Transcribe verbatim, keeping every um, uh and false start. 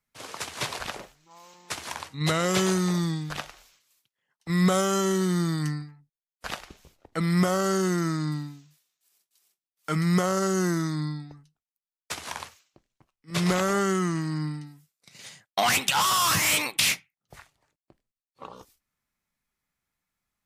Moan. Moan. A moan. A moan. Moan. Oink oink.